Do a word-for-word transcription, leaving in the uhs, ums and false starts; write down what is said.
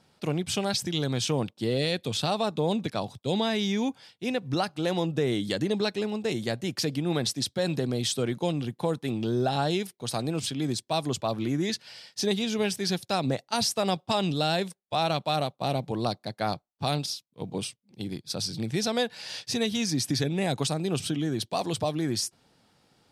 τρονύψωνα στη Λεμεσόν. Και το Σάββατο, δεκαοκτώ Μαΐου, είναι Black Lemon Day. Γιατί είναι Black Lemon Day? Γιατί ξεκινούμε στις πέντε με ιστορικών recording live, Κωνσταντίνος Ψηλίδης, Παύλος Παυλίδης. Συνεχίζουμε στις επτά με Άστανα Pan live, πάρα πάρα πάρα πολλά κακά pans, όπως ήδη σας συνηθίσαμε. Συνεχίζει στις εννέα Κωνσταντίνος Ψηλίδης, Παύλος Παυλίδης.